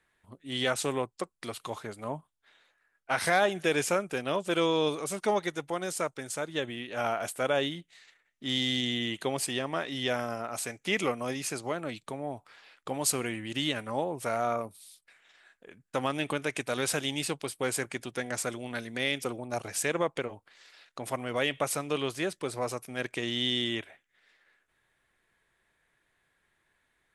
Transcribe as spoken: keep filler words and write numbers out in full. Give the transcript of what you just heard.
y ya solo toc, los coges, ¿no? Ajá, interesante, ¿no? Pero, o sea, es como que te pones a pensar y a, vi- a- a estar ahí y, ¿cómo se llama? Y a, a sentirlo, ¿no? Y dices, bueno, ¿y cómo, cómo sobreviviría, ¿no? O sea, tomando en cuenta que tal vez al inicio, pues puede ser que tú tengas algún alimento, alguna reserva, pero conforme vayan pasando los días, pues vas a tener que ir.